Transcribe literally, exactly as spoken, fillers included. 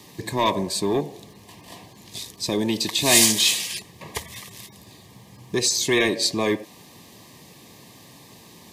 the carving saw. So we need to change this three eighths lobe